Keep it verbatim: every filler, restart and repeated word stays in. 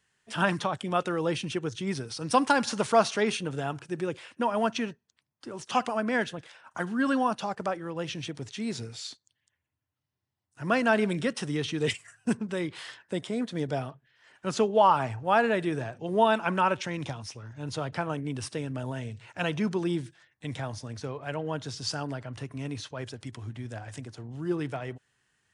time talking about their relationship with Jesus. And sometimes to the frustration of them, because they'd be like, no, I want you to let's talk about my marriage. I'm like, I really want to talk about your relationship with Jesus. I might not even get to the issue they, they, they came to me about. And so why? Why did I do that? Well, one, I'm not a trained counselor. And so I kind of like need to stay in my lane. And I do believe in counseling. So I don't want just to sound like I'm taking any swipes at people who do that. I think it's a really valuable